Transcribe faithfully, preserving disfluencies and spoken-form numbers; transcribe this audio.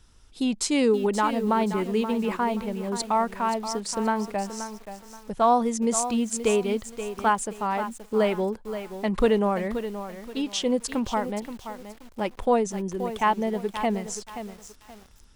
He too would not have minded leaving behind him those archives of Simancas, with all his misdeeds dated, classified, labeled, and put in order, each in its compartment, like poisons in the cabinet of a chemist.